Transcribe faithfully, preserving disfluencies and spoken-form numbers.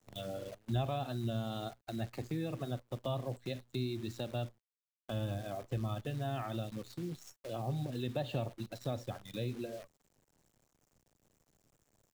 نرى أن أن كثير من التطرف يأتي بسبب اعتمادنا على نصوص هم لبشر بالأساس، يعني